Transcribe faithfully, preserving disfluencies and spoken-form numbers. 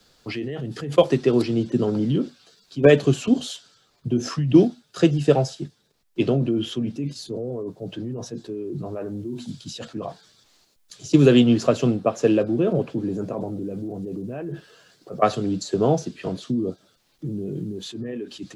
on génère une très forte hétérogénéité dans le milieu qui va être source de flux d'eau très différenciés et donc de solutés qui seront contenus dans, cette, dans la lame d'eau qui, qui circulera. Ici, vous avez une illustration d'une parcelle labourée. On retrouve les interbandes de labour en diagonale, préparation du lit de semences, et puis en dessous, une, une semelle qui était